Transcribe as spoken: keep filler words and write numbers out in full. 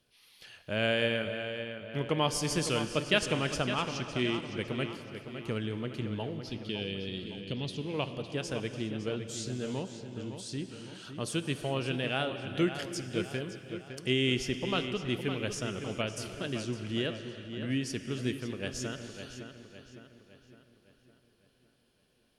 Euh, on va commencer, c'est ça. Le podcast, comment que ça marche, c'est que, ben, comment, comment, comment qu'ils le montrent, c'est qu'ils commencent toujours leur podcast avec les nouvelles du cinéma, aussi. Ensuite, ils font en général deux critiques de films. Et c'est pas mal tous des films récents, là, comparativement à Les Oubliettes. Lui, c'est plus des films récents.